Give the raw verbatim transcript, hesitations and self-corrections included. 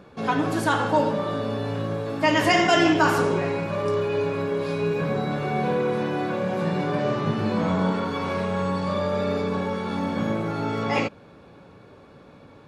Kanuto sa ako. Tanasembalin basura.